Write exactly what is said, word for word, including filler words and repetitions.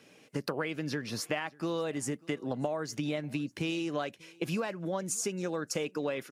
that the Ravens are just that good? Is it that Lamar's the M V P? Like, if you had one singular takeaway